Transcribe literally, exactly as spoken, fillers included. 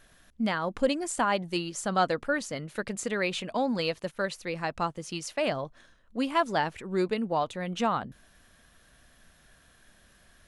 Now, putting aside the some other person for consideration only if the first three hypotheses fail, we have left Reuben, Walter, and John.